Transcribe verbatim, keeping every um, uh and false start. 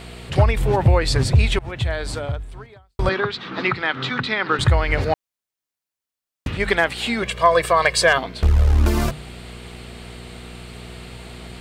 twenty-four voices, each of which has uh, three oscillators, and you can have two timbres going at once. You can have huge polyphonic sounds.